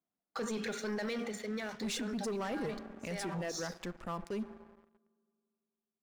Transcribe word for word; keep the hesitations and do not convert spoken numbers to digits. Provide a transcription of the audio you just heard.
Così profondamente segnato. We should be delighted, answered Ned Rector promptly.